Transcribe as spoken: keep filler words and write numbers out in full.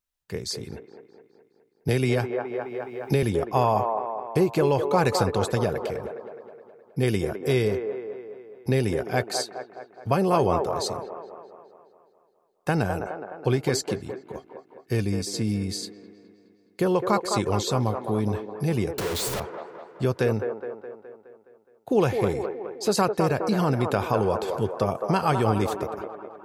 keisiin. Neljä, neljä A, ei kello kahdeksantoista jälkeen. Neljä E, neljä X, vain lauantaisin. Tänään oli keskiviikko, eli siis kello kaksi on sama kuin neljätoista, joten kuule hei, sä saat tehdä ihan mitä haluat, mutta mä aion liftata.